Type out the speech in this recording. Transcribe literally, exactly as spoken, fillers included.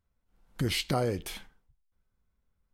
Gestalt.